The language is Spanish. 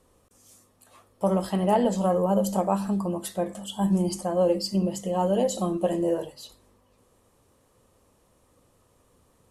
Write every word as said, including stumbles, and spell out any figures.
Por lo general los graduados trabajan como expertos, administradores, investigadores o emprendedores.